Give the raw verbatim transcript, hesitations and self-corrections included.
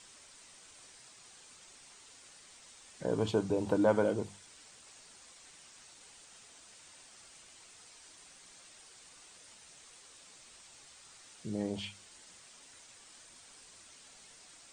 يا باشا ده انت اللعبة لعبتك. ماشي.